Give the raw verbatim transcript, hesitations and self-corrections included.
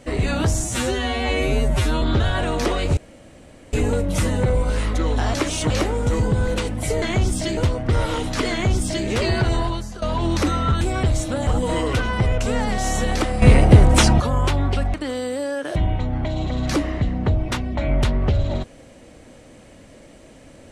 You say no matter what you do, I don't wanna taste you, taste you so good. Can't explain, can't say it's complicated.